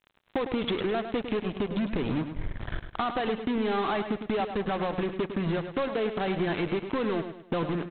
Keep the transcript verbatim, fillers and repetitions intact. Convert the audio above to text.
protéger la sécurité du pays. Un Palestinien a été tué après avoir blessé plusieurs soldats israéliens et des colons lors d'une